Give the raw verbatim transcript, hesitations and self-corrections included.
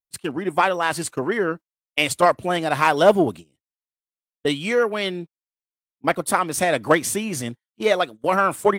can revitalize his career and start playing at a high level again. The year when Michael Thomas had a great season, he had like one hundred forty